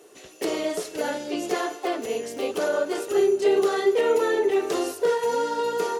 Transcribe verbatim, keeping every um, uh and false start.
This fluffy stuff that makes me glow, this winter wonder, wonderful stuff.